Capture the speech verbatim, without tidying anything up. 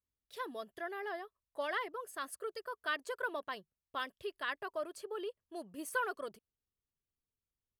ଶିକ୍ଷା ମନ୍ତ୍ରଣାଳୟ କଳା ଏବଂ ସାଂସ୍କୃତିକ କାର୍ଯ୍ୟକ୍ରମ ପାଇଁ ପାଣ୍ଠି କାଟ କରୁଛି ବୋଲି ମୁଁ ଭୀଷଣ କ୍ରୋଧିତ।